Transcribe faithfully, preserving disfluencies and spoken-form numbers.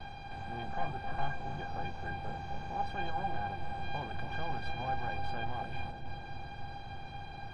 You can't, how can you get thirty-three thirty? Well, that's where you're wrong, Adam. Oh, the controllers vibrate so much.